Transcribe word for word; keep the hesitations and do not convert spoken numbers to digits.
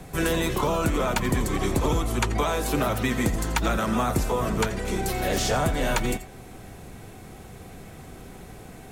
Finally call you a baby, we dey go to Dubai soon a baby. Like a max four hundred K, a shiny a baby.